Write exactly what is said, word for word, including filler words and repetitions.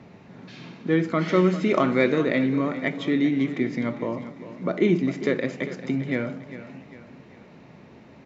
There is controversy on whether the animal actually lived in Singapore, but it is listed as extinct here.